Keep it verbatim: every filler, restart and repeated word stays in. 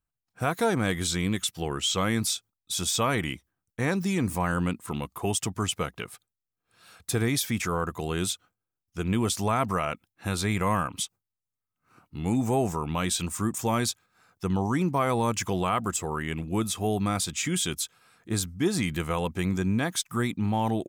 Hakai Magazine explores science, society, and the environment from a coastal perspective. Today's feature article is, The Newest Lab Rat Has Eight Arms. Move over, mice and fruit flies. The Marine Biological Laboratory in Woods Hole, Massachusetts, is busy developing the next great model